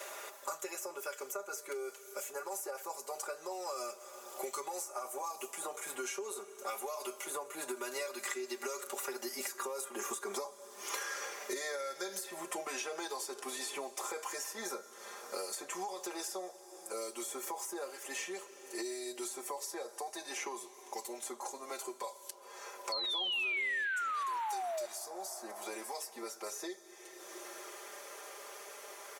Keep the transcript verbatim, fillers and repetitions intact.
intéressant de faire comme ça parce que bah, finalement c'est à force d'entraînement euh, qu'on commence à voir de plus en plus de choses, à voir de plus en plus de manières de créer des blocs pour faire des X-cross ou des choses comme ça. Et euh, même si vous tombez jamais dans cette position très précise, euh, c'est toujours intéressant euh, de se forcer à réfléchir et de se forcer à tenter des choses quand on ne se chronomètre pas. Par exemple, vous allez tourner dans tel ou tel sens et vous allez voir ce qui va se passer.